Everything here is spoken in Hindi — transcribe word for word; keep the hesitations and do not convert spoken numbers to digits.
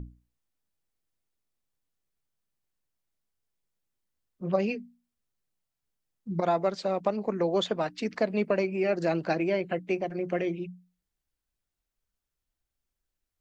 वही, बराबर से अपन को लोगों से बातचीत करनी पड़ेगी यार, जानकारियां इकट्ठी करनी पड़ेगी।